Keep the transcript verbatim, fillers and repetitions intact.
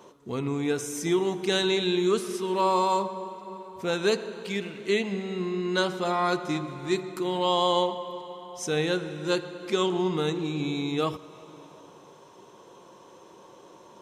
ونيسرك لليسرى فذكر إن نفعت الذكرى سيذكر من يخشى